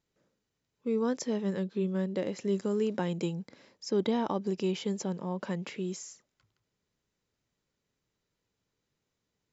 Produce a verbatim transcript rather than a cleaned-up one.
we want to have an agreement that is legally binding so there are obligations on all countries